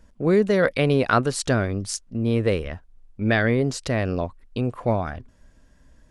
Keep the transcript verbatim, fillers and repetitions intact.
"Were there any other stones near there?" Marion Stanlock inquired.